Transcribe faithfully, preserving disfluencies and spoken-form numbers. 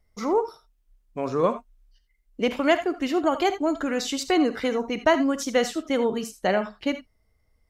Bonjour. Bonjour. Les premières conclusions de l'enquête montrent que le suspect ne présentait pas de motivation terroriste. Alors, quelle